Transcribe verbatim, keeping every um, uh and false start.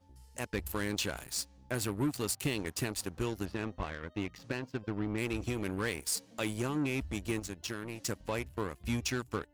Epic franchise. As a ruthless king attempts to build his empire at the expense of the remaining human race, a young ape begins a journey to fight for a future for